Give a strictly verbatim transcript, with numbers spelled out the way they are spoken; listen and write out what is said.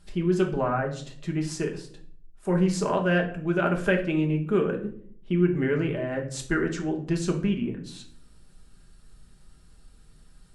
he was obliged to desist, for he saw that, without effecting any good, he would merely add spiritual disobedience.